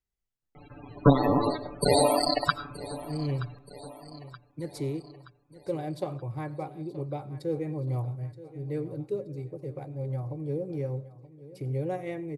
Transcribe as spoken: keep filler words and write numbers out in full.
Ừ. Nhất trí. Tức là em chọn của hai bạn, ví dụ một bạn chơi game hồi nhỏ này, thì nếu ấn tượng gì có thể bạn hồi nhỏ không nhớ được nhiều, chỉ nhớ là em ngày